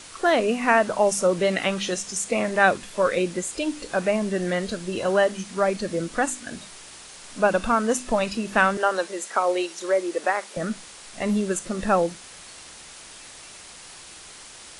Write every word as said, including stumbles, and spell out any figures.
Clay had also been anxious to stand out for a distinct abandonment of the alleged right of impressment, but upon this point he found none of his colleagues ready to back him, and he was compelled